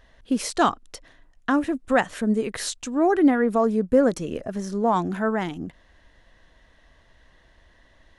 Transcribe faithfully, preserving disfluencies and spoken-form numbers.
He stopped, out of breath from the extraordinary volubility of his long harangue.